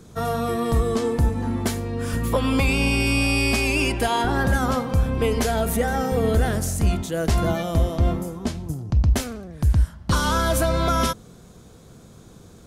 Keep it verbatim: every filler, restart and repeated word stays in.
Famita mengavya ora sitraka.